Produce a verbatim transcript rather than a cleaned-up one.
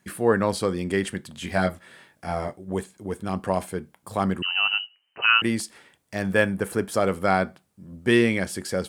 before, and also the engagement that you have uh, with with nonprofit climate charities, and then the flip side of that, being a successful